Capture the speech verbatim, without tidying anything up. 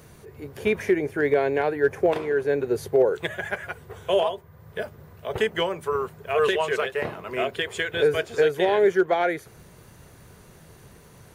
you keep shooting three-gun now that you're twenty years into the sport? oh, I'll, yeah. I'll keep going for, for I'll as keep long as I can. I mean, I'll keep shooting as, as much as, as I can. As long as your body's